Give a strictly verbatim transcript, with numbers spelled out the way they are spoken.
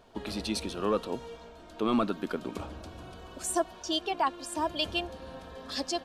को किसी चीज की जरूरत हो तो मैं मदद भी कर दूंगा। सब ठीक है डॉक्टर साहब, लेकिन आज जब